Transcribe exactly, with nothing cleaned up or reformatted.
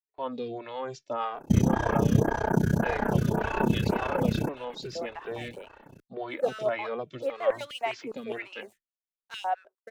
cuando uno está enamorado, eh, cuando uno comienza una relación, uno se siente muy atraído a la persona físicamente.